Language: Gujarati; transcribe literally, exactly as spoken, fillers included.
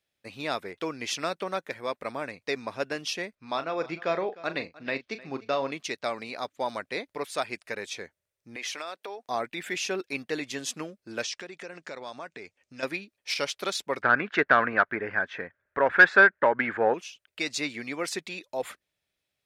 નહીં આવે તો નિષ્ણાતોના કહેવા પ્રમાણે તે મહદઅંશે માનવ અધિકારો અને નૈતિક મુદ્દાઓની ચેતવણી આપવા માટે પ્રોત્સાહિત કરે છે. નિષ્ણાતો આર્ટિફિશિયલ ઇન્ટેલિજન્સનું લશ્કરીકરણ કરવા માટે નવી શસ્ત્ર સ્પર્ધાની ચેતવણી આપી રહ્યા છે. પ્રોફેસર ટોબી વોલ્સ કે જે યુનિવર્સિટી ઓફ